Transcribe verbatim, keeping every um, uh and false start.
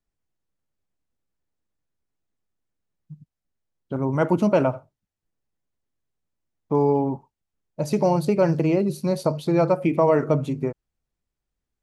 चलो मैं पूछूं पहला। तो ऐसी कौन सी कंट्री है जिसने सबसे ज्यादा फीफा वर्ल्ड कप जीते हैं?